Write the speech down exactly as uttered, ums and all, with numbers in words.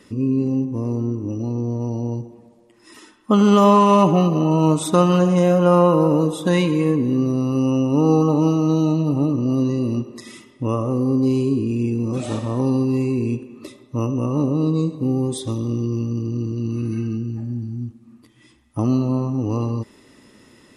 اللهم صل على سيدنا وآله وصحبه وبارك وسلم.